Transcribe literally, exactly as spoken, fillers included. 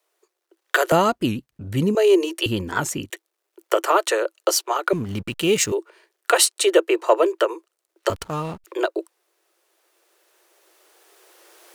कदापि विनिमयनीतिः नासीत्, तथा च अस्माकं लिपिकेषु कश्चिदपि भवन्तं तथा न उक्तम्।